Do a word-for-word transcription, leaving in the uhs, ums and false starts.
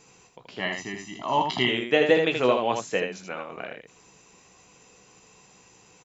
Okay, I see, I see. Okay, that that makes a lot more sense now. Like,